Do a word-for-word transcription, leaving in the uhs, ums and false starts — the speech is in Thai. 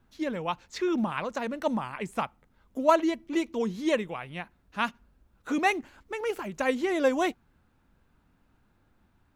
เฮี้ยเลยวะชื่อหมาแล้วใจแม่งก็หมาไอสัตว์กูว่าเรียกเรียกตัวเฮี้ยดีกว่าอย่างเงี้ยฮะคือแม่งแม่งไม่ใส่ใจเฮี้ยเลยเว้ย